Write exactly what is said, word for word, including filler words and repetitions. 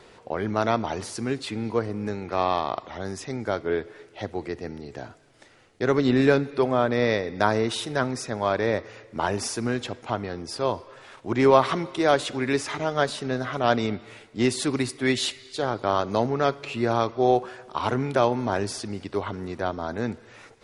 얼마나 말씀을 증거했는가라는 생각을 해보게 됩니다. 여러분, 일 년 동안의 나의 신앙생활에 말씀을 접하면서 우리와 함께 하시고 우리를 사랑하시는 하나님 예수 그리스도의 십자가, 너무나 귀하고 아름다운 말씀이기도 합니다마는